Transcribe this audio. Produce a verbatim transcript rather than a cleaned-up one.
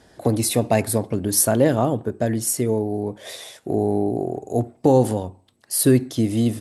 Condition par exemple de salaire, hein, on ne peut pas laisser aux, aux, aux pauvres ceux qui vivent